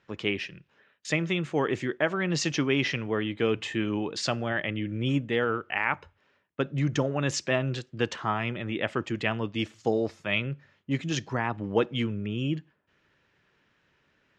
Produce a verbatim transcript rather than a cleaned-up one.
application. Same thing for if you're ever in a situation where you go to somewhere and you need their app, but you don't want to spend the time and the effort to download the full thing, you can just grab what you need